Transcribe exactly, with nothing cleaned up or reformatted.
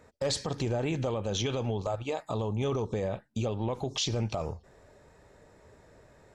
És partidari de l'adhesió de Moldàvia a la Unió Europea i al Bloc Occidental.